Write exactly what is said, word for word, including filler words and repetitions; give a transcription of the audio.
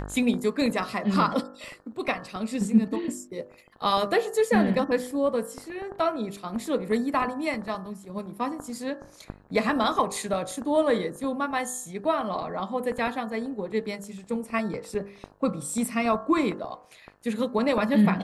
心里就更加害怕了，嗯、不敢尝试新的东西啊、呃。但是就像你刚才说的，嗯、其实当你尝试了，比如说意大利面这样的东西以后，你发现其实也还蛮好吃的，吃多了也就慢慢习惯了。然后再加上在英国这边，其实中餐也是会比西餐要贵的，就是和国内完全反。